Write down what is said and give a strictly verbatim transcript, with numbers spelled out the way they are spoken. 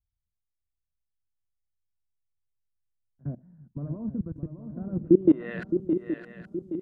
ما انا بوصف بس فعلا في في